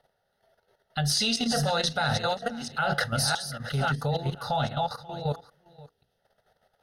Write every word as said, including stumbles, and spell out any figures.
And seizing the boy's bag, the alchemist gave the gold coin